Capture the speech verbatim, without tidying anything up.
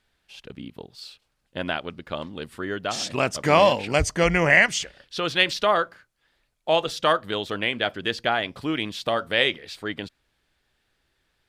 of evils. And that would become Live Free or Die. Let's go. Let's go New Hampshire. So his name's Stark. All the Starkvilles are named after this guy, including Stark Vegas. Freaking